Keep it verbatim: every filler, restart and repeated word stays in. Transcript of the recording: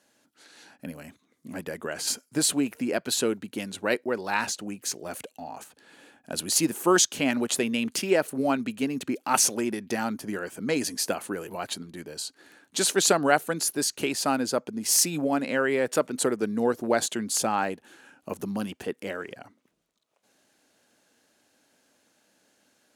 Anyway, I digress. This week, the episode begins right where last week's left off, as we see the first can, which they named T F one, beginning to be oscillated down to the Earth. Amazing stuff, really, watching them do this. Just for some reference, this caisson is up in the C one area. It's up in sort of the northwestern side of the Money Pit area.